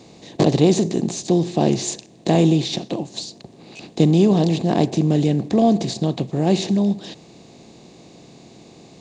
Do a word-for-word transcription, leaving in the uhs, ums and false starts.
but residents still face daily shutoffs. The new one hundred eighty million plant is not operational